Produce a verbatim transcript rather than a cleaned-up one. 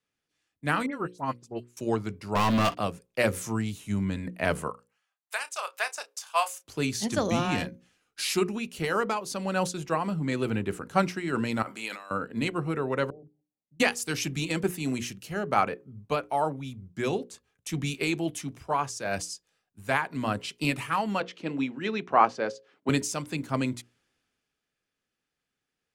Now you're responsible for the drama of every human ever. That's a that's a tough place that's to be lot. in. Should we care about someone else's drama who may live in a different country or may not be in our neighborhood or whatever? Yes, there should be empathy and we should care about it. But are we built to be able to process that much? And how much can we really process when it's something coming to